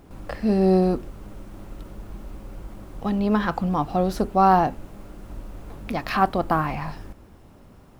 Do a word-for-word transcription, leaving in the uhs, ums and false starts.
คือวันนี้มาหาคุณหมอเพราะรู้สึกว่าอยากฆ่าตัวตายค่ะ